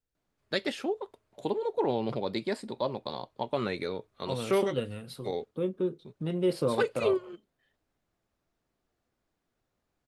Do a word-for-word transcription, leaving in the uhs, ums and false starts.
だいたい小学、子供の頃の方ができやすいとかあるのかなわかんないけど、あの、あ、小学そうだよね。そう。校、だいぶそう年齢層上がっ最近、たら、